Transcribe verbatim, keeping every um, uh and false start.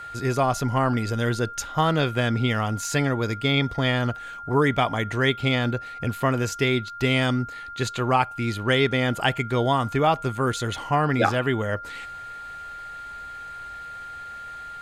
his awesome harmonies, and there's a ton of them here on Singer with a Game Plan, Worry About My Drake Hand, In Front of the Stage, Damn, Just to Rock These Ray-Bans. I could go on. Throughout the verse, there's harmonies yeah. everywhere.